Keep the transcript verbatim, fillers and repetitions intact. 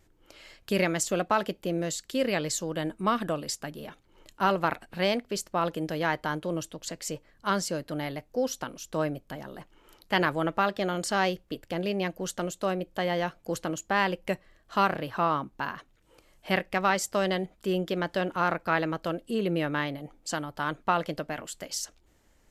Kirjamessuilla palkittiin myös kirjallisuuden mahdollistajia. Alvar Rehnqvist-palkinto jaetaan tunnustukseksi ansioituneelle kustannustoimittajalle. Tänä vuonna palkinnon sai pitkän linjan kustannustoimittaja ja kustannuspäällikkö Harri Haanpää. Herkkävaistoinen, tinkimätön, arkailematon, ilmiömäinen, sanotaan palkintoperusteissa.